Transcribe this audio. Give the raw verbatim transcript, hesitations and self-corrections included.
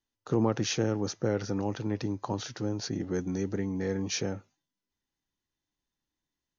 Cromartyshire was paired as an alternating constituency with neighbouring Nairnshire.